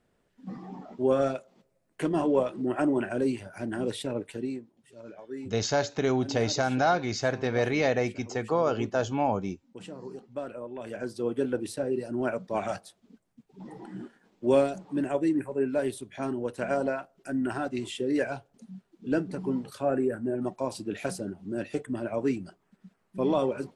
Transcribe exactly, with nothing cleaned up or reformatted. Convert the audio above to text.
وكما هو معنون عليه عن هذا الشهر الكريم الشهر العظيم. Desastre hutsa izan da gizarte berria eraikitzeko egitasmo hori. وشهر إقبال على الله عز وجل بسائر أنواع الطاعات. ومن عظيم فضل الله سبحانه وتعالى أن هذه الشريعة لم تكن خالية من المقاصد الحسنة ومن الحكمة العظيمة. فالله